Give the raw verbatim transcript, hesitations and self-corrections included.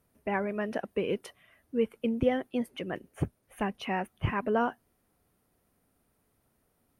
experiment a bit with Indian instruments, such as tabla.